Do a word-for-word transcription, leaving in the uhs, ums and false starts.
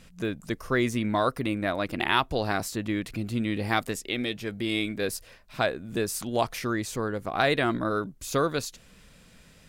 the the crazy marketing that like an Apple has to do to continue to have this image of being this this luxury sort of item or service.